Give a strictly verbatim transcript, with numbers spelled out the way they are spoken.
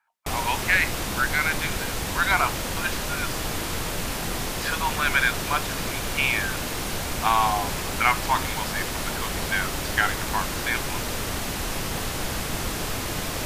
Oh, okay, we're gonna do this. We're gonna push this to the limit as much as we can. Um, but I'm talking mostly from the coaching staff, the scouting department standpoint.